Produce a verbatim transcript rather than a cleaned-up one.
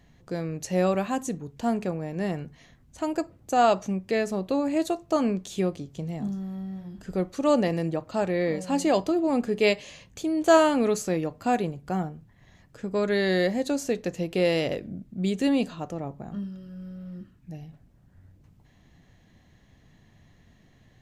조금 제어를 하지 못한 경우에는 상급자 분께서도 해줬던 기억이 있긴 해요. 음. 그걸 풀어내는 역할을 음. 사실 어떻게 보면 그게 팀장으로서의 역할이니까 그거를 해줬을 때 되게 믿음이 가더라고요. 음. 네.